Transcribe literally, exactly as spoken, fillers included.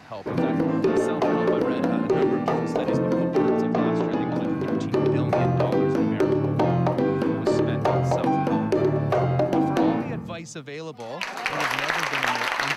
help. In fact, self-help, I read uh, a number of different studies, but upwards of last year, I think it was like thirteen billion dollars in America was spent on self-help. But for all the advice available, we have never been in